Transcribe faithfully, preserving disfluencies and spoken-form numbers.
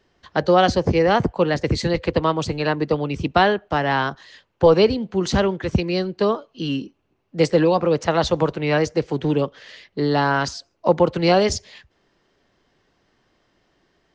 a toda la sociedad con las decisiones que tomamos en el ámbito municipal para poder impulsar un crecimiento y, desde luego, aprovechar las oportunidades de futuro. Las oportunidades